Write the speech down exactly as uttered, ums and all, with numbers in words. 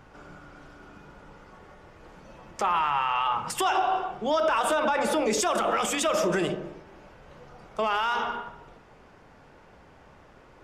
打算，我打算把你送给校长，让学校处置你。干嘛？